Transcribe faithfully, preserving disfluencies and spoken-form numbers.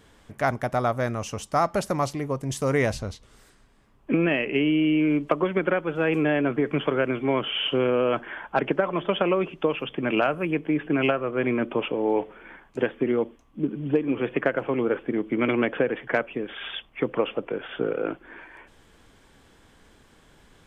αν καταλαβαίνω σωστά. Πέστε μας λίγο την ιστορία σας. Ναι, η Παγκόσμια Τράπεζα είναι ένας διεθνής οργανισμός ε, αρκετά γνωστός, αλλά όχι τόσο στην Ελλάδα, γιατί στην Ελλάδα δεν είναι τόσο δραστηριο, δεν είναι ουσιαστικά καθόλου δραστηριοποιημένος, με εξαίρεση κάποιες πιο πρόσφατες ε,